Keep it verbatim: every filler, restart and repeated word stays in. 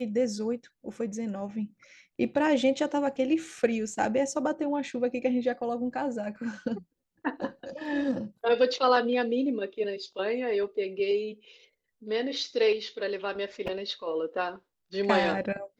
dezoito ou foi dezenove. E pra gente já tava aquele frio, sabe? É só bater uma chuva aqui que a gente já coloca um casaco. Eu vou te falar, a minha mínima aqui na Espanha, eu peguei menos três para levar minha filha na escola, tá? De manhã. Cara,